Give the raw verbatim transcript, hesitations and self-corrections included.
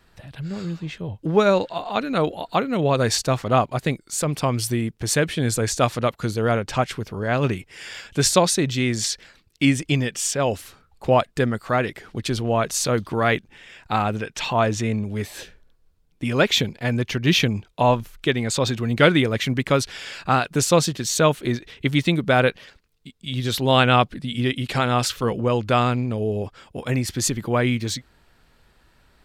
that? I'm not really sure. Well, I don't know. I don't know why they stuff it up. I think sometimes the perception is they stuff it up because they're out of touch with reality. The sausage is is in itself quite democratic, which is why it's so great uh, that it ties in with the election and the tradition of getting a sausage when you go to the election, because uh, the sausage itself is, if you think about it, you just line up, you, you can't ask for it well done or or any specific way, you just